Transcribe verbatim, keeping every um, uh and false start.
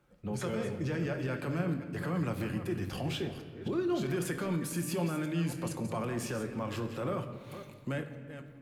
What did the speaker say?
Donc, vous savez, il euh, y, y, y, y a quand même la vérité des tranchées. Oui, non. Je veux dire, c'est comme si, si on analyse, parce qu'on parlait ici avec Marjo tout à l'heure, mais